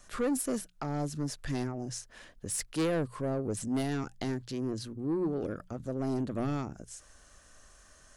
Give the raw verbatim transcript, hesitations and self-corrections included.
Princess Ozma's palace. The Scarecrow was now acting as ruler of the land of Oz.